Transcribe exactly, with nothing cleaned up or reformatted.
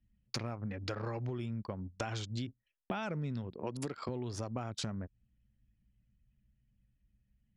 travne drobulinkom daždi, pár minút od vrcholu zabáčame